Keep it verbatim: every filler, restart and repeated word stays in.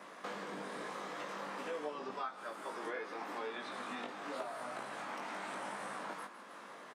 You do one at the back, I've got the raise on for you.